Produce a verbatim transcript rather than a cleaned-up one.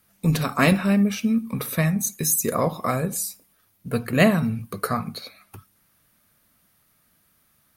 Unter Einheimischen und Fans ist sie auch als „The Glen“ bekannt.